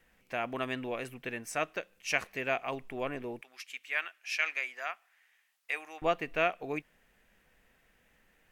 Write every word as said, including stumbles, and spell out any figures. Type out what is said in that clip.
eta abonamendua ez duterentzat, txartera autoan edo autobus tipian salgai da euro bat eta ogoi